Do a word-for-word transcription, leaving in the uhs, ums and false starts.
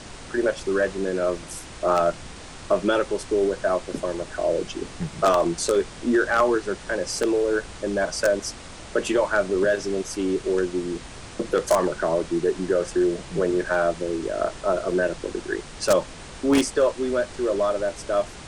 pretty much the regimen of uh, of medical school without the pharmacology. Mm-hmm. Um, so your hours are kind of similar in that sense, but you don't have the residency or the the pharmacology that you go through when you have a uh, a medical degree. So we still we went through a lot of that stuff.